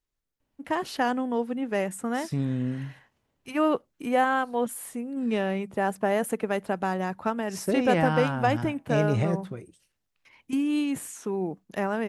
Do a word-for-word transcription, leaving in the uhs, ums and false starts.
encaixar num novo universo, né? Sim. E, o, e a mocinha, entre aspas, essa que vai trabalhar com a Meryl Streep, Sei, ela também vai a Anne tentando. Hathaway. Isso, ela